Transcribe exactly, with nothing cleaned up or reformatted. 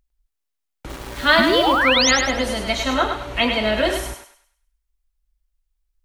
هذه مكونات الرز الدشمة. عندنا رز،